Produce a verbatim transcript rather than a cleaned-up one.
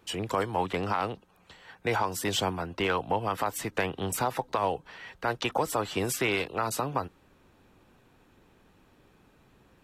選舉冇影響。呢項線上民調冇辦法設定誤差幅度，但結果就顯示亞省民